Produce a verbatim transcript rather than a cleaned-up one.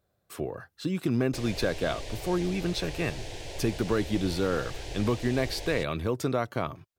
for, so you can mentally check out before you even check in. Take the break you deserve and book your next stay on Hilton dot com.